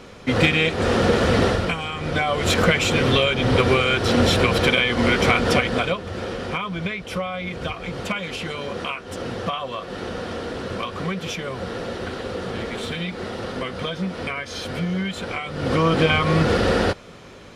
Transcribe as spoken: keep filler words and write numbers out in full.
We did it, and now it's a question of learning the words and stuff today. We're going to try and tighten that up, and we may try that entire show at Bauer. Welcome winter show. You can see, quite pleasant, nice views and good um,